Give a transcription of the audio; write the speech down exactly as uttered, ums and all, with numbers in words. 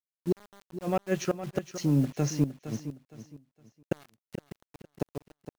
E a Maria tá assim, tá assim, tá assim, tá assim, tá assim.